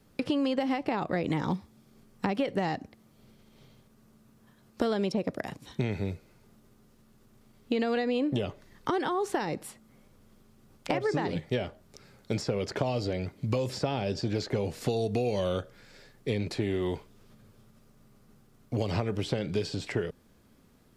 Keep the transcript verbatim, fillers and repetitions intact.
freaking me the heck out right now. I get that. But let me take a breath. Mm-hmm. You know what I mean? Yeah. On all sides. Everybody. Absolutely. Yeah. And so it's causing both sides to just go full bore into one hundred percent this is true.